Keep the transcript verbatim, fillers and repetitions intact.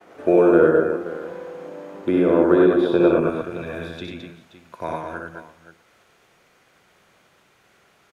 folder be a real cinema in S D card.